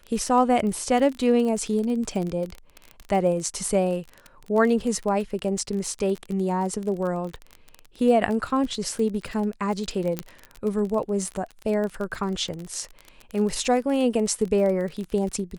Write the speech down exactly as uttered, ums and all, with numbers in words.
he saw that instead of doing as he had intended, that is to say, warning his wife against a mistake in the eyes of the world, he had unconsciously become agitated over what was the fare of her conscience, and was struggling against the barrier he fancied